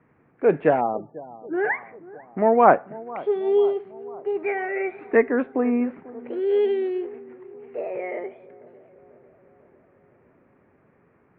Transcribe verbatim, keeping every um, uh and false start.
Good job. Good job. More what? Please, stickers. Stickers, please. Please, stickers.